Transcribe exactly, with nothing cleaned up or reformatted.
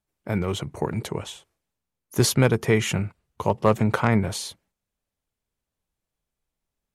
and those important to us. This meditation, called Loving Kindness,